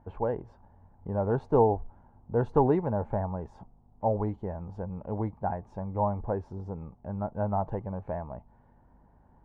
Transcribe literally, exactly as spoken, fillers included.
ways. You know, they're still they're still leaving their families on weekends and weeknights and going places and, and, not, and not taking their family.